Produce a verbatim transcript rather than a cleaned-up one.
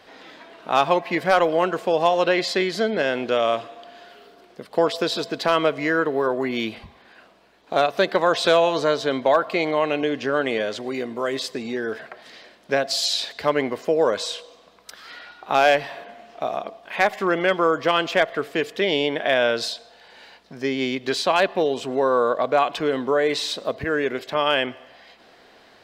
I hope you've had a wonderful holiday season, and uh, of course this is the time of year to where we uh, think of ourselves as embarking on a new journey as we embrace the year that's coming before us. I uh, have to remember John chapter fifteen as the disciples were about to embrace a period of time